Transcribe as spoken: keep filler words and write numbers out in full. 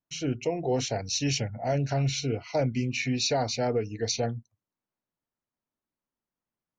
是中国陕西省安康市汉滨区下辖的一个乡。